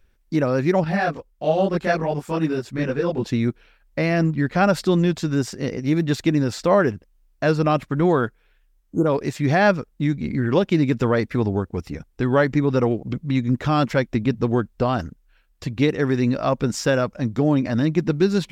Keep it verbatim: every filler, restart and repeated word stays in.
you know, if you don't have all the capital, all the funding that's made available to you, and you're kind of still new to this, even just getting this started as an entrepreneur, you know, if you have, you, you're lucky to get the right people to work with you, the right people that you can contract to get the work done, to get everything up and set up and going, and then get the business